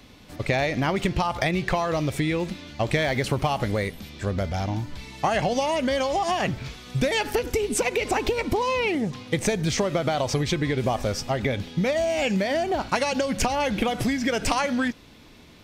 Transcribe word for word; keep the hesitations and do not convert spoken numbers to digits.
Okay, now we can pop any card on the field. Okay, I guess we're popping. Wait, Dread by Battle. All right, hold on, man, hold on. They have fifteen seconds. I can't play. It said destroyed by battle, so we should be good about this. All right, good. Man, man, I got no time. Can I please get a time reset?